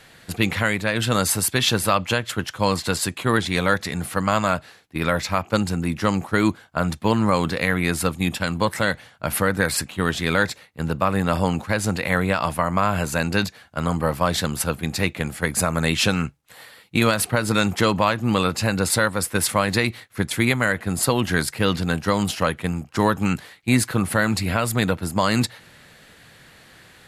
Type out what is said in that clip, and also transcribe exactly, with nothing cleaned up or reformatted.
has been carried out on a suspicious object which caused a security alert in Fermanagh. The alert happened in the Drumcrew and Bun Road areas of Newtown Butler. A further security alert in the Ballynahone Crescent area of Armagh has ended. A number of items have been taken for examination. U S President Joe Biden will attend a service this Friday for three American soldiers killed in a drone strike in Jordan. He's confirmed he has made up his mind